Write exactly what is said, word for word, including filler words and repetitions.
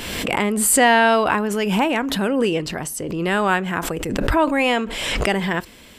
And so I was like, hey, I'm totally interested. You know, I'm halfway through the program, gonna have